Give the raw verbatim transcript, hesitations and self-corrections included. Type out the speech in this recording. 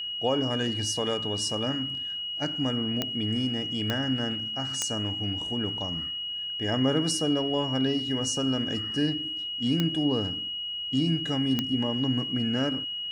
قال عليه الصلاة والسلام Akmalul mu'minine imanen ahsanuhum huluqan. Peygamberimiz sallallahu aleyhi ve sellem aytdi, eng to'la, eng kamil imonli mu'minlar